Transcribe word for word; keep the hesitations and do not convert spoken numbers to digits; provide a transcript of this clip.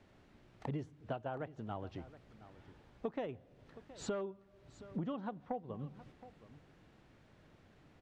It is that direct analogy. Okay, so we don't have a problem